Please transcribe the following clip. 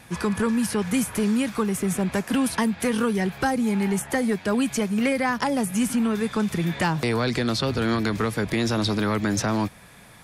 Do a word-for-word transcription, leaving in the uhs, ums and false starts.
El compromiso de este miércoles en Santa Cruz ante Royal Party en el estadio Tahuichi Aguilera a las diecinueve con treinta. Igual que nosotros, mismo que el profe piensa, nosotros igual pensamos.